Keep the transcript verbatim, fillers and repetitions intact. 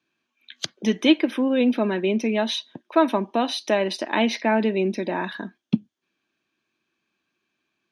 De dikke voering van mijn winterjas kwam van pas tijdens de ijskoude winterdagen.